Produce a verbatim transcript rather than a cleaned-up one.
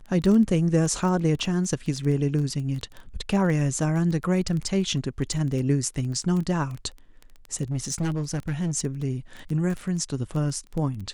I don't think there's hardly a chance of his really losing it, but carriers are under great temptation to pretend they lose things, no doubt," said Missus Nubbles apprehensively, in reference to the first point.